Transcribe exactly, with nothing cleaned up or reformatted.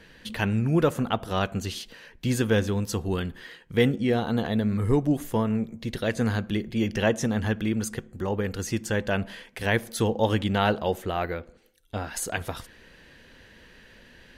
Ich kann nur davon abraten, sich diese Version zu holen. Wenn ihr an einem Hörbuch von Die dreizehn Komma fünf Le- die dreizehn Komma fünf Leben des Captain Blaubeer interessiert seid, dann greift zur Originalauflage. Ah, ist einfach